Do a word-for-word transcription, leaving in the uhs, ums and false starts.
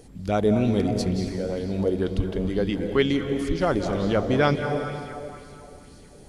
Dare numeri significa dare numeri del tutto indicativi. Quelli ufficiali sono gli abitanti